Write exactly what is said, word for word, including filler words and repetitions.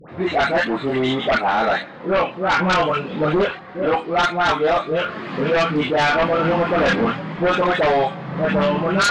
วิธีการแพทย์หมูมีมีปัญหาอะไรโรครากเน่ามันมันเยอะโรครากเน่าเยอะเยอะเราฉีดยาก็มันมันก็เลยหมดเพื่อต้องโตโตมัน